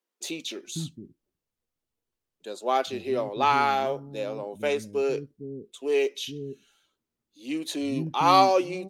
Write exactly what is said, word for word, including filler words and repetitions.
teachers. Mm-hmm. Just watch it here on live. They're on Facebook, Twitch, YouTube. All you